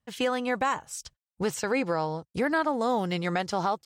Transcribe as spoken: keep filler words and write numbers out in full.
feeling your best. With Cerebral, you're not alone in your mental health